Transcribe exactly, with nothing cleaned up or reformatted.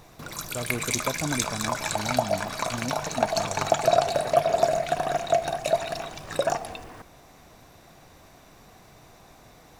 Les autoritats americanes finalment només permeten la visita d'aquesta creu.